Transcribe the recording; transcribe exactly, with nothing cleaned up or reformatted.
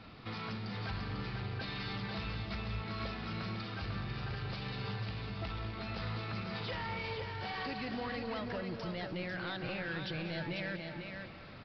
Good morning, welcome to Matt Nair on Air. Jay Matt Nair.